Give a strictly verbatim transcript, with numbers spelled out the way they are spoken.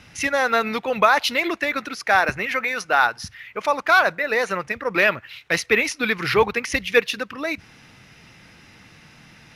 Se na, na, no combate nem lutei contra os caras, nem joguei os dados. Eu falo, cara, beleza, não tem problema. A experiência do livro-jogo tem que ser divertida pro leitor.